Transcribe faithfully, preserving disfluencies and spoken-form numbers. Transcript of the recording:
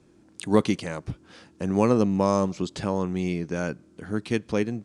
rookie camp, and one of the moms was telling me that her kid played in